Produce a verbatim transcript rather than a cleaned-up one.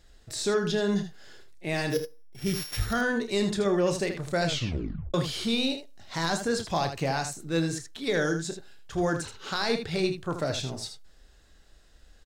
surgeon, and he turned into a real estate professional. So he has this podcast that is geared towards high-paid professionals.